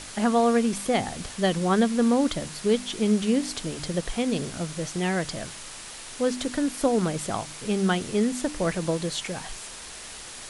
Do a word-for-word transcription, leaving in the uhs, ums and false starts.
I have already said that one of the motives which induced me to the penning of this narrative was to console myself in my insupportable distress.